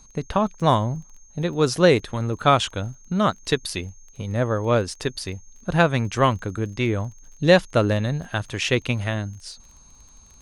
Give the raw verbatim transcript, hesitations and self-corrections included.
They talked long, and it was late when Lukashka, not tipsy, he never was tipsy, but having drunk a good deal, left Olenin after shaking hands.